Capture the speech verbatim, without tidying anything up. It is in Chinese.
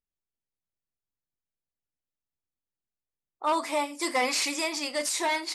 OK，就感觉时间是一个圈，